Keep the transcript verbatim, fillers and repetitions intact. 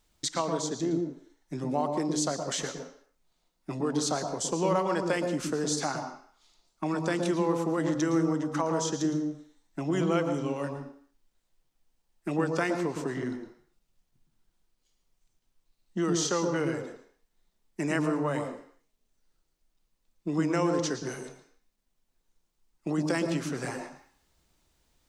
He's called us to do, and to walk in discipleship. And we're disciples. So, Lord, I want to thank you for this time. I want to thank you, Lord, for what you're doing, what you called us to do. And we love you, Lord. And we're thankful for you. You are so good in every way. And we know that you're good. And we thank you for that.